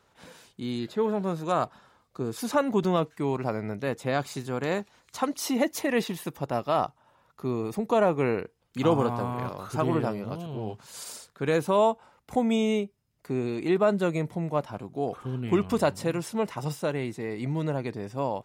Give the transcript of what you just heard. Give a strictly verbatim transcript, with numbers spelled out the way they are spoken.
이 최호성 선수가 그 수산고등학교를 다녔는데 재학 시절에 참치 해체를 실습하다가 그 손가락을 잃어버렸다고 해요. 아, 사고를 당해가지고. 그래서 폼이 그 일반적인 폼과 다르고 그러네요. 골프 자체를 스물다섯 살에 이제 입문을 하게 돼서